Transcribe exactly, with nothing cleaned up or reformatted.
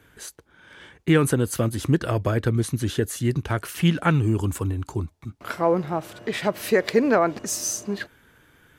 ist. Er und seine zwanzig Mitarbeiter müssen sich jetzt jeden Tag viel anhören von den Kunden. Grauenhaft. Ich habe vier Kinder und es ist nicht...